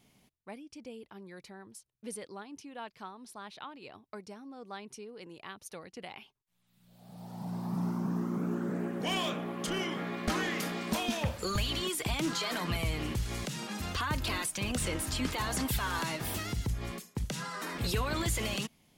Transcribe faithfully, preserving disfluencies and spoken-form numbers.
Ready to date on your terms? Visit line two dot com slash audio or download Line two in the App Store today. One, two, three, four. Ladies and gentlemen, podcasting since two thousand five. You're listening